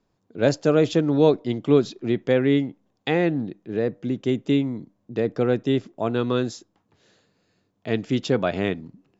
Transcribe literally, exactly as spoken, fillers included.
Restoration work includes repairing and replicating decorative ornaments and feature by hand